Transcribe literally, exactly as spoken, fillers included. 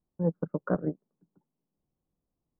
de ferrocarril.